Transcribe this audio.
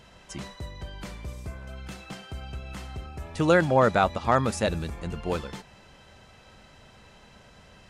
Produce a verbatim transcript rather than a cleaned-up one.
To learn more about the HARMOSEDIMENT and the boiler.